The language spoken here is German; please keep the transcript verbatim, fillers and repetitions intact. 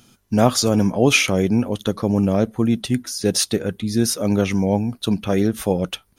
Nach seinem Ausscheiden aus der Kommunalpolitik setzte er dieses Engagement zum Teil fort.